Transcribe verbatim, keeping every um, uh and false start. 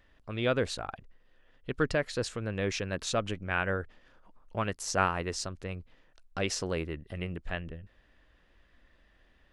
On the other side, it protects us from the notion that subject matter on its side is something isolated and independent.